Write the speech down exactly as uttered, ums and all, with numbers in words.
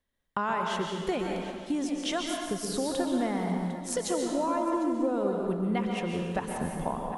I should think he is just the sort of man such a wily rogue would naturally fasten upon.